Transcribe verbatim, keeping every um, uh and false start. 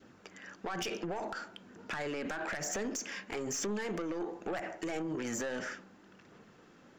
Wajek Walk, Paya Lebar Crescent, and Sungai Buloh Wetland Reserve.